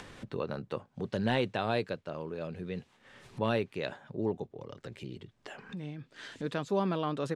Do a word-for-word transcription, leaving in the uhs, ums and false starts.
tuotanto, mutta näitä aikatauluja on hyvin vaikea ulkopuolelta kiihdyttää. Niin. Nythän Suomella on tosi